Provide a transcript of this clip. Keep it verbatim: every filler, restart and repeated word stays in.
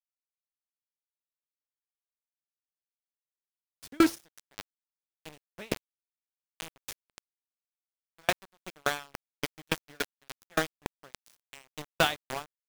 Two around if you just you're carrying inside one